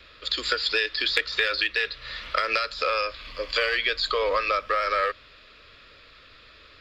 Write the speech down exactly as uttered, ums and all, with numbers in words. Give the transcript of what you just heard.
two fifty, two sixty as we did, and that's a, a very good score on that, Brian.